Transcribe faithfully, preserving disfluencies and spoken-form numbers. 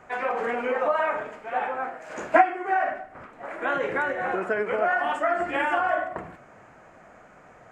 We're gonna move Blair. Hey, move in. Crowley, Crowley. First, second,